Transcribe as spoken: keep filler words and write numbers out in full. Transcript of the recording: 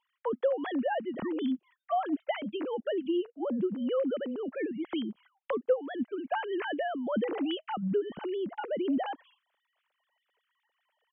Ottoman ರಾಜಧಾನಿ ಕಾನ್ಸ್ಟಾಂಟಿನೋಪಲ್ಗೆ ಒಂದು ನಿಯೋಗವನ್ನು ಕಳುಹಿಸಿ ಒಟ್ಟೋಮನ್ ಸುಲ್ತಾನರಾದ ಮೊದಲನೇ ಅಬ್ದುಲ್ ಹಮೀದ್ ಅವರಿಂದ